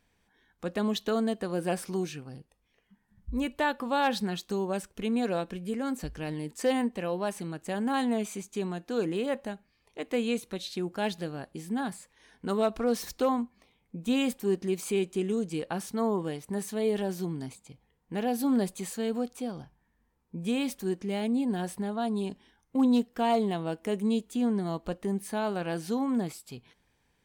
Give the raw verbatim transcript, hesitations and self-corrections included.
потому что он этого заслуживает. Не так важно, что у вас, к примеру, определен сакральный центр, а у вас эмоциональная система, то или это. Это есть почти у каждого из нас. Но вопрос в том, действуют ли все эти люди, основываясь на своей разумности, на разумности своего тела. Действуют ли они на основании уникального когнитивного потенциала разумности,